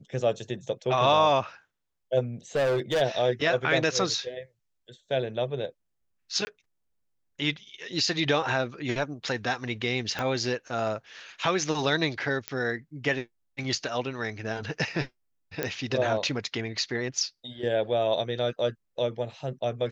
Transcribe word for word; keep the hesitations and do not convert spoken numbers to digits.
because I just didn't stop talking oh. about it. Um, so yeah, I, yeah, I, began I mean, that sounds... the game, just fell in love with it. So you you said you don't have you haven't played that many games. How is it? Uh, how is the learning curve for getting used to Elden Ring then? If you didn't well, have too much gaming experience. Yeah, well, I mean, I I I one hundred I most